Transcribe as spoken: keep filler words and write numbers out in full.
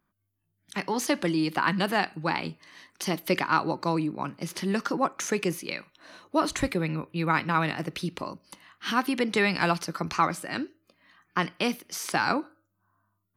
I also believe that another way to figure out what goal you want is to look at what triggers you. What's triggering you right now in other people? Have you been doing a lot of comparison? And if so,